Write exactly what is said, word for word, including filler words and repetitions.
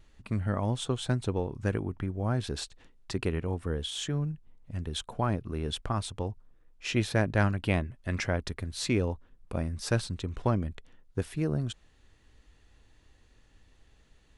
making her also sensible that it would be wisest to get it over as soon and as quietly as possible, she sat down again and tried to conceal, by incessant employment, the feelings